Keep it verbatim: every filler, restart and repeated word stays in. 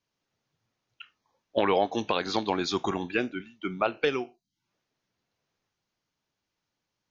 On le rencontre par exemple dans les eaux colombiennes de l'île de Malpelo.